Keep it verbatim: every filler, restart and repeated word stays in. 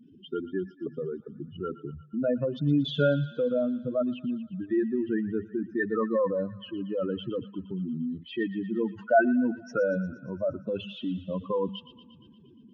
czterdziestu całego budżetu. Najważniejsze to realizowaliśmy dwie duże inwestycje drogowe przy udziale środków unijnych. Sieć dróg w Kalinówce o wartości około